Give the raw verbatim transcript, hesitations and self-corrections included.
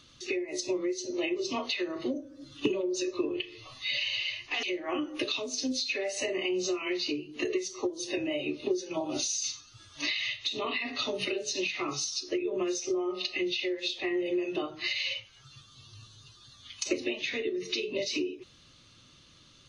experience more recently was not terrible, nor was it good. And terror, the constant stress and anxiety that this caused for me was enormous. To not have confidence and trust that your most loved and cherished family member is being treated with dignity